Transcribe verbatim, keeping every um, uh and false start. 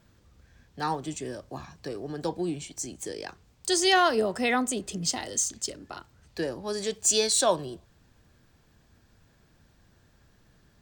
然后我就觉得哇，对，我们都不允许自己这样，就是要有可以让自己停下来的时间吧。对，或者就接受你